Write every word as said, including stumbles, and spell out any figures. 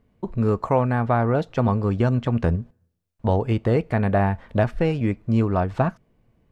ngừa coronavirus cho mọi người dân trong tỉnh. Bộ Y tế Canada đã phê duyệt nhiều loại vaccine